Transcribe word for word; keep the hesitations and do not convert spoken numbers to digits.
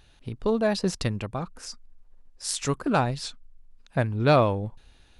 He pulled out his tinderbox, struck a light, and lo!